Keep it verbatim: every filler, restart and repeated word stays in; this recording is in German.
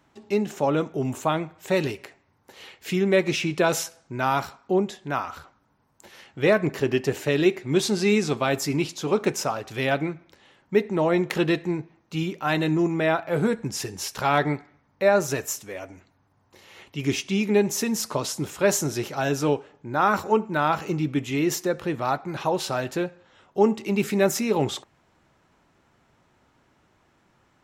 in vollem Umfang fällig. Vielmehr geschieht das nach und nach. Werden Kredite fällig, müssen sie, soweit sie nicht zurückgezahlt werden, mit neuen Krediten, die einen nunmehr erhöhten Zins tragen, ersetzt werden. Die gestiegenen Zinskosten fressen sich also nach und nach in die Budgets der privaten Haushalte und in die Finanzierungs